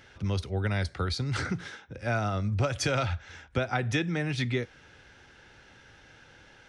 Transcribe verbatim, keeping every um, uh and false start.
the most organized person. um, but, uh, but I did manage to get